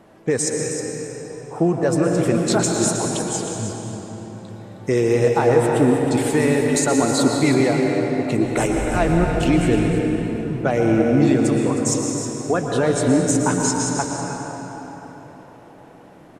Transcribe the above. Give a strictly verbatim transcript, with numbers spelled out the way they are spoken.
person who does not even trust these concepts. Uh, I have to defer to someone superior who can guide. I'm not driven by millions of dollars. What drives me is access.